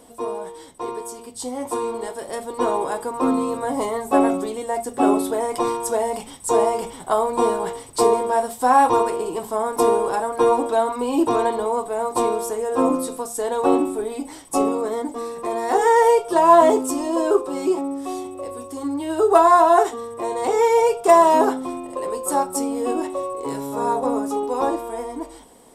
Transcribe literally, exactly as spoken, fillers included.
before. Baby, take a chance, so you never ever know. I got money in my hands that I'd really like to blow. Swag, swag, swag on you. Chilling by the fire while we're eating fondue. I don't know about me, but I know about you. Say hello to falsetto and free to win. And I'd like to be everything you are. And hey girl, let me talk to you. If I was your boyfriend,